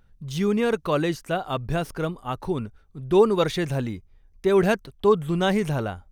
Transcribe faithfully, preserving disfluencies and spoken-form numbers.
Junior कॉलेजचा अभ्यासक्रम आखून दोन वर्षे झाली, तेवढ्यात तो जुनाही झाला.